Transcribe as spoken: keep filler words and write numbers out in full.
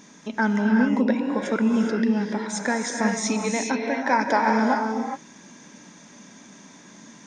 Hanno un lungo becco fornito di una tasca espansibile attaccata alla